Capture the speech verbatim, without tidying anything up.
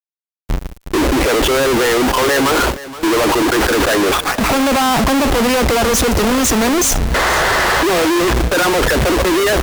Se resuelve un problema y le va a cumplir tres años. ¿Cuándo, va, ¿Cuándo podría quedar resuelto? ¿En unas semanas? No, esperamos catorce días.